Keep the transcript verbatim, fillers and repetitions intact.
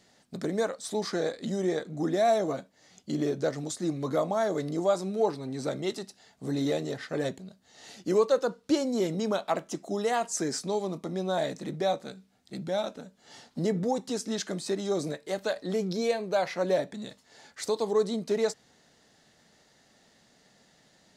Например, слушая Юрия Гуляева или даже Муслима Магомаева, невозможно не заметить влияние Шаляпина. И вот это пение мимо артикуляции снова напоминает: ребята, ребята, не будьте слишком серьезны, это легенда о Шаляпине. Что-то вроде интересного.